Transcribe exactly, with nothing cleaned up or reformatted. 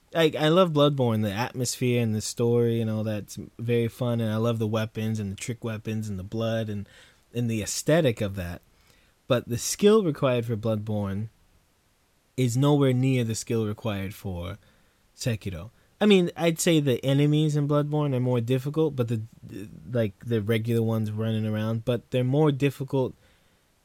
Like, I love Bloodborne, the atmosphere and the story and all that's very fun, and I love the weapons and the trick weapons and the blood and, and the aesthetic of that. But the skill required for Bloodborne is nowhere near the skill required for Sekiro. I mean, I'd say the enemies in Bloodborne are more difficult, but the like the regular ones running around, but they're more difficult